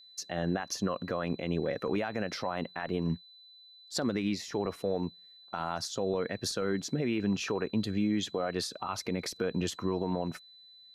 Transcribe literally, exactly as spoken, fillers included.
and that's not going anywhere. But we are going to try and add in some of these shorter form uh, solo episodes, maybe even shorter interviews where I just ask an expert and just grill them on